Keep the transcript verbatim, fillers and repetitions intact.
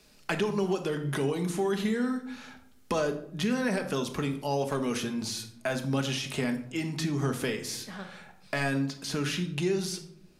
I don't know what they're going for here, but Juliana Hatfield is putting all of her emotions as much as she can into her face. Uh-huh. And so she gives